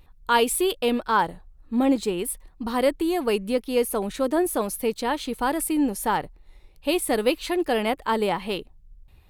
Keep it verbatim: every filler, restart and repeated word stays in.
ICMR म्हणजेच भारतीय वैद्यकीय संशोधन संस्थेच्या शिफारसींनुसार हे सर्वेक्षण करण्यात आले आहे.